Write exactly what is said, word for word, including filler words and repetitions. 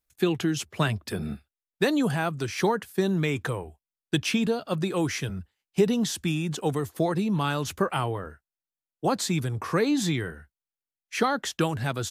filters plankton. Then you have the short-fin mako, the cheetah of the ocean, hitting speeds over forty miles per hour. What's even crazier? Sharks don't have a